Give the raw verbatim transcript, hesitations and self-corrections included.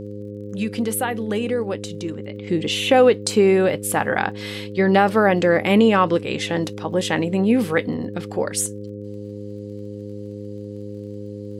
You can decide later what to do with it, who to show it to, et cetera. You're never under any obligation to publish anything you've written, of course.